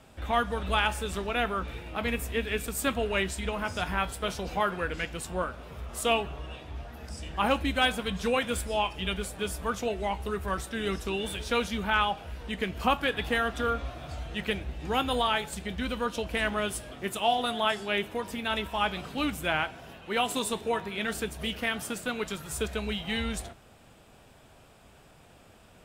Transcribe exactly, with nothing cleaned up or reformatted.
cardboard glasses or whatever. I mean, it's it, it's a simple way, so you don't have to have special hardware to make this work. So I hope you guys have enjoyed this walk, you know, this this virtual walkthrough for our studio tools. It shows you how you can puppet the character, you can run the lights, you can do the virtual cameras. It's all in Lightwave. fourteen ninety-five includes that. We also support the InterSense V CAM system, which is the system we used